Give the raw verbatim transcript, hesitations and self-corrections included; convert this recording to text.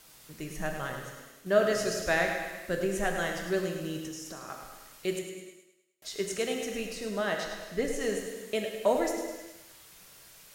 with these headlines. No disrespect, but these headlines really need to stop. It's it's getting to be too much. This is in over